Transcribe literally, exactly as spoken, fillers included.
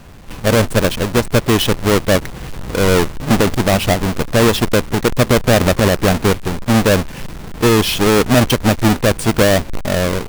rendszeres egyeztetések voltak, minden kívánságunkat teljesítettük, tehát a tervek alapján történt minden, és nem csak nekünk tetszik a, a